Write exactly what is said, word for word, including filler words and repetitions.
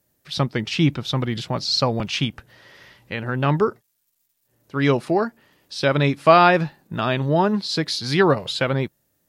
for something cheap if somebody just wants to sell one cheap. And her number, three oh four, seven eight five, nine one six zero, seven eight